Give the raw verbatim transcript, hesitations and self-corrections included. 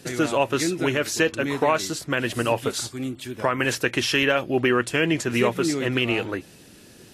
Minister's office, we have set a crisis management office. Prime Minister Kishida will be returning to the office immediately.